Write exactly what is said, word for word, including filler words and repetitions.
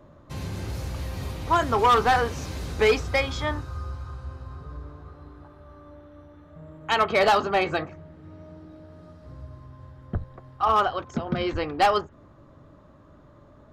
What in the world? Is that a space station? I don't care, that was amazing. Oh, that looked so amazing. That was...